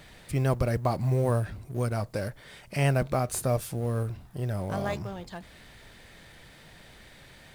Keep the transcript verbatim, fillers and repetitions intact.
you know, but I bought more wood out there, and I bought stuff for, you know. I um, like when we talk.